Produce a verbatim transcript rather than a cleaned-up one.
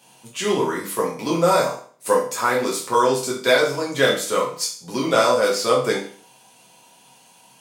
Jewelry from Blue Nile. From timeless pearls to dazzling gemstones, Blue Nile has something